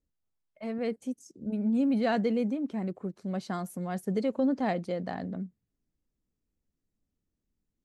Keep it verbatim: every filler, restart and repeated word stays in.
Evet, hiç mi- niye mücadele edeyim ki, hani kurtulma şansım varsa direkt onu tercih ederdim.